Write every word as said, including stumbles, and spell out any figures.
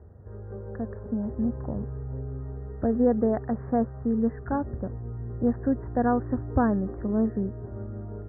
как снежный ком. Поведая о счастье лишь каплю, я суть старался в память уложить.